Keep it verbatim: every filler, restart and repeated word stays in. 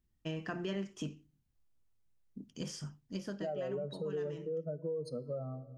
eh, cambiar el chip. Eso, eso te Claro, aclara un hablar poco sobre la cualquier mente. otra cosa,